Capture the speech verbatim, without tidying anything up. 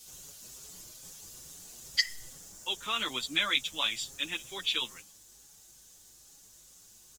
O'Connor was married twice and had four children.